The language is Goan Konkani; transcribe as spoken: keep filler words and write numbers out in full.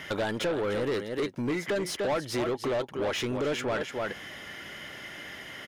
ढगांच्या वळेरेंत एक Milton spot zero cloth washing brush वाड